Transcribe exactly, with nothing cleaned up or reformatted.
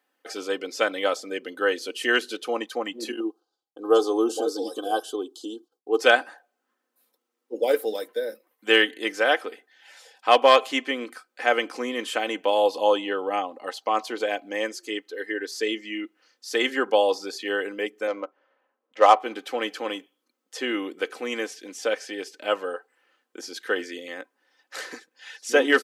they've been sending us, and they've been great. So cheers to twenty twenty-two and resolutions that you can actually keep. What's that? The wife will like that. There, exactly. How about keeping having clean and shiny balls all year round? Our sponsors at Manscaped are here to save you, save your balls this year and make them drop into twenty twenty-two the cleanest and sexiest ever. This is crazy, Ant. Set your